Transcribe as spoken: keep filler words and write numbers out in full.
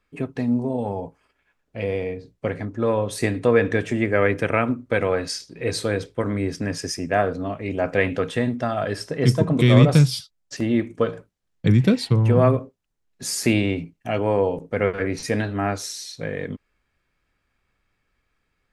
Yo tengo, eh, por ejemplo, ciento veintiocho gigabytes de RAM, pero es, eso es por mis necesidades, ¿no? Y la treinta ochenta, esta, ¿Y esta por qué computadora, s- editas? sí, pues ¿Editas yo o...? hago, sí, hago, pero ediciones más, eh,